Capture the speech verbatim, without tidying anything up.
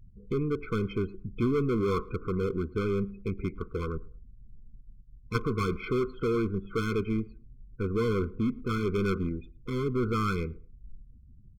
in the trenches doing the work to promote resilience and peak performance. I provide short stories and strategies, as well as deep dive interviews, all designed